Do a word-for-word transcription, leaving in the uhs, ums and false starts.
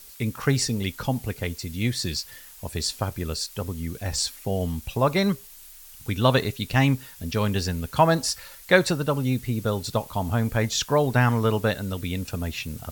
increasingly complicated uses of his fabulous W S Form plugin. We'd love it if you came and joined us in the comments. Go to the W P builds dot com homepage, scroll down a little bit, and there'll be information